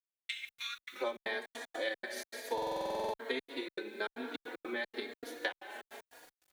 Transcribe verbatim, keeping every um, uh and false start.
diplomat as for dating non-diplomatic staff.